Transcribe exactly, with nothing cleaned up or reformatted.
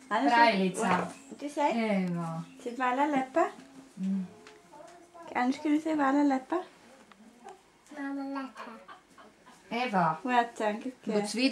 Frejlica. Du ser? Ewa. Sitt varla läppar. Mm. Annars skulle du se varla läppar. Varla läppar. Ewa. What? Danke.